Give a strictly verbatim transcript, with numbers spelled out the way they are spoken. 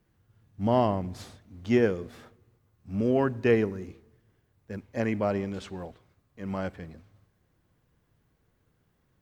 Moms give more daily than anybody in this world, in my opinion.